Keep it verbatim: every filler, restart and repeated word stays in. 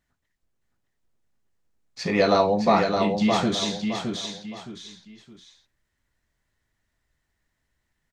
Sería la bomba, Sería la el bomba, Jesus. El Jesus.